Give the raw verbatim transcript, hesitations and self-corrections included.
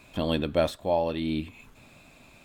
Only the best quality